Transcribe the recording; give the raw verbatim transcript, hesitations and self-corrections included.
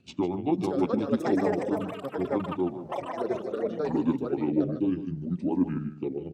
Sedangkan kan yang lagi kita lakukan, bahkan kita belajar kepada wanita yang ibu itu ada di kalangan